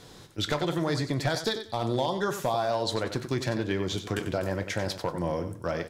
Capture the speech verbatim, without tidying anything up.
There's a couple different ways you can test it. On longer files, what I typically tend to do is just put it in dynamic transport mode, right?